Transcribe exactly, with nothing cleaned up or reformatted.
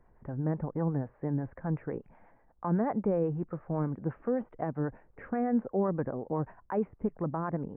of mental illness in this country. On that day, he performed the first ever transorbital or ice pick lobotomy